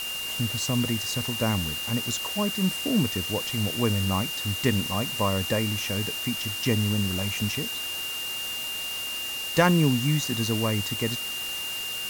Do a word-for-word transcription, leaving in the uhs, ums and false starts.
for somebody to settle down with, and it was quite informative watching what women liked and didn't like via a daily show that featured genuine relationships. Daniel used it as a way to get